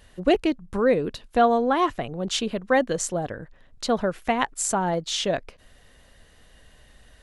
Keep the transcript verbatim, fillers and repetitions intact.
Wicked Brute fell a-laughing when she had read this letter, till her fat sides shook.